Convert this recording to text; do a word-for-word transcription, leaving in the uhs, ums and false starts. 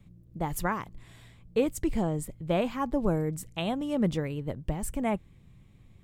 That's right. It's because they had the words and the imagery that best connect